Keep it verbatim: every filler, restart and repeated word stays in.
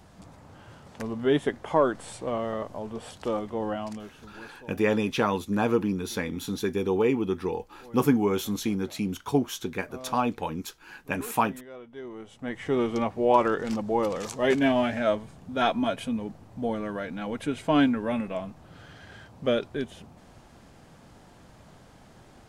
Well, the basic parts, uh, I'll just uh, go around. Uh, the N H L's never been the same since they did away with the draw. Nothing worse than seeing the teams coast to get the tie point, then fight. What you got to do is make sure there's enough water in the boiler. Right now I have that much in the boiler right now, which is fine to run it on, but it's